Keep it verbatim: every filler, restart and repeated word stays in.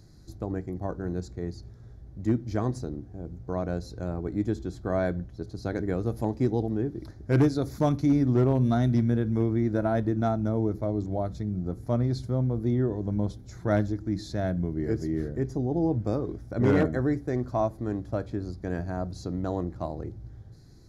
spellmaking partner in this case, Duke Johnson, have brought us uh, what you just described just a second ago as a funky little movie. It is a funky little ninety minute movie that I did not know if I was watching the funniest film of the year or the most tragically sad movie it's, of the year. It's a little of both. I mean, yeah. everything Kaufman touches is going to have some melancholy.